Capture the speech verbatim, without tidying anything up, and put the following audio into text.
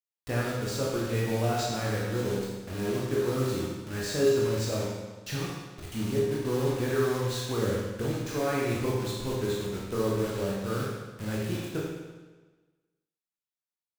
Down at the supper table last night I wrote, and I looked at Rosie, and I says to myself, Chuck, if you get the girl, get her on the square. Don't try any hocus pocus with a thoroughbred like her. And I keep the